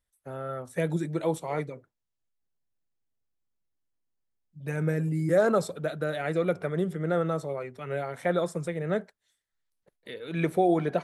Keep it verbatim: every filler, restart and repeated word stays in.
آه، فيها جزء كبير قوي صعايده. ده مليانه ص... ده, ده عايز اقول لك ثمانين في المية منها صعايده، انا خالي اصلا ساكن هناك. اللي فوق واللي تحت